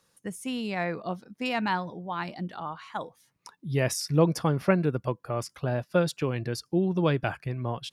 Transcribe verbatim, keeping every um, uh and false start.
the C E O of V M L Y and R Health. Yes, long-time friend of the podcast, Claire first joined us all the way back in March